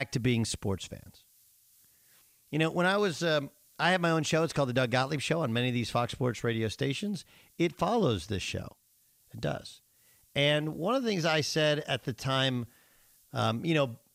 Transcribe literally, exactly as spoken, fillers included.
to being sports fans. You know, when I was, um, I have my own show. It's called The Doug Gottlieb Show on many of these Fox Sports radio stations. It follows this show. It does. And one of the things I said at the time, um, you know,